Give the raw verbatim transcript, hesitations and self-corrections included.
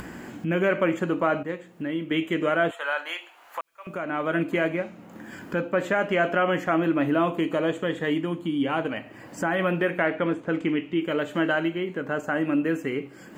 नगर परिषद उपाध्यक्ष नईम बेग के द्वारा शिलालेख फलकम का अनावरण किया गया। तत्पश्चात यात्रा में शामिल महिलाओं के कलश में शहीदों की याद में साईं मंदिर कार्यक्रम स्थल की मिट्टी कलश में डाली गई तथा साईं मंदिर से